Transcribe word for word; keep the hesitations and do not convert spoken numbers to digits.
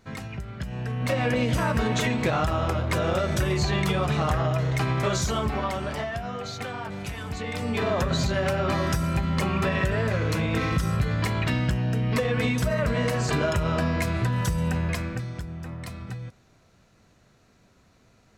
Mary, haven't you got a place in your heart for someone else, not counting yourself? Mary, Mary, where is love?